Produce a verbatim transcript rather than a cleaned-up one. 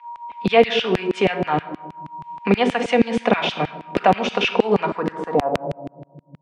Я решила идти одна. Мне совсем не страшно, потому что школа находится рядом.